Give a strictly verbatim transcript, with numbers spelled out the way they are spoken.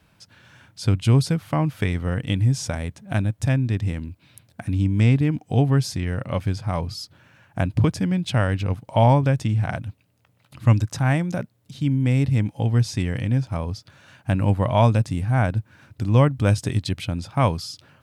So Joseph found favor in his sight and attended him, and he made him overseer of his house, and put him in charge of all that he had. From the time that he made him overseer in his house, and over all that he had, the Lord blessed the Egyptian's house,